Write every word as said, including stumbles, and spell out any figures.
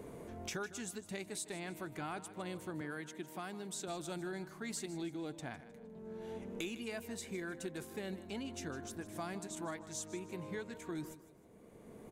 Churches that take a stand for God's plan for marriage could find themselves under increasing legal attack. A D F is here to defend any church that finds it's right to speak and hear the truth